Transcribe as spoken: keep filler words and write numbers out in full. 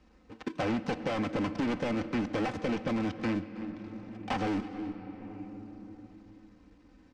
היית פעם, אתה מכיר את האנשים, שלחת לכמה אנשים, אבל